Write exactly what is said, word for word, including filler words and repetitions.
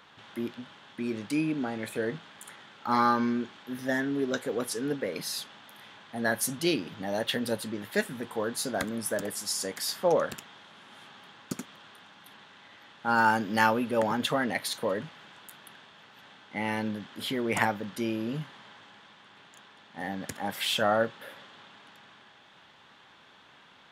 b, b to d, minor third. Um, then we look at what's in the bass, and that's a D. Now that turns out to be the fifth of the chord, so that means that it's a six four. Uh, now we go on to our next chord, and here we have a D, and F sharp,